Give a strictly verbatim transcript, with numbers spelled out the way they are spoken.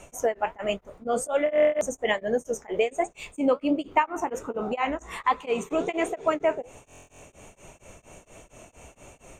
nuestro departamento. No solo estamos esperando a nuestros caldenses, sino que invitamos a los colombianos a que disfruten este puente